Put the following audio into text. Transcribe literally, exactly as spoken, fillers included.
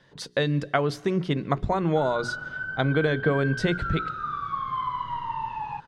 And I was thinking, my plan was, I'm going to go and take a pic...